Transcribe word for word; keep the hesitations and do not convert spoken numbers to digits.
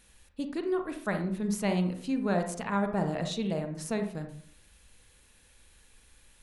He could not refrain from saying a few words to Arabella as she lay on the sofa.